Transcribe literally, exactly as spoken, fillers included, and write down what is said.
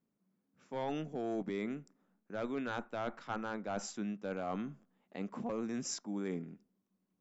Fong Hoe Beng, Ragunathar Kanagasuntheram and Colin Schooling